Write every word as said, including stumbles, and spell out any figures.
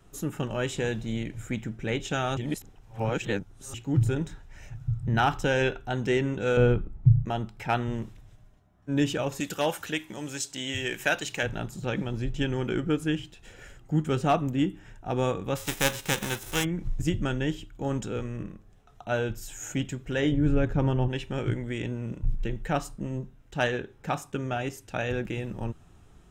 von euch ja die Free-to-Play-Charts, die nicht gut sind. Nachteil an denen, äh, man kann nicht auf sie draufklicken, um sich die Fertigkeiten anzuzeigen. Man sieht hier nur in der Übersicht, gut, was haben die, aber was die Fertigkeiten jetzt bringen, sieht man nicht. Und ähm, als Free-to-Play-User kann man noch nicht mal irgendwie in den Custom-Teil, Customize-Teil gehen und